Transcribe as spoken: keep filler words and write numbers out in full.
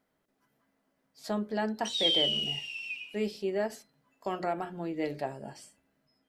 Son plantas perennes, rígidas, con ramas muy delgadas.